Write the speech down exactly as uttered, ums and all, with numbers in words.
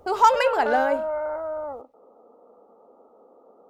คือห้องไม่เหมือนเลย